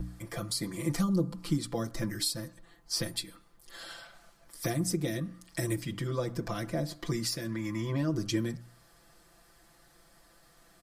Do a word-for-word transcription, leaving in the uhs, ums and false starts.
and come see me. And tell them the Keys bartender sent, sent you. Thanks again. And if you do like the podcast, please send me an email to Jim at